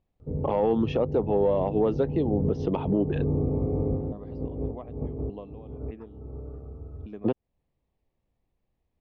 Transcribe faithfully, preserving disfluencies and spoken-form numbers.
هو مش أطيب، هو هو ذكي وبس محبوب يعني. انا بحس اطيب واحد فيهم والله، اللي هو الوحيد اللي ما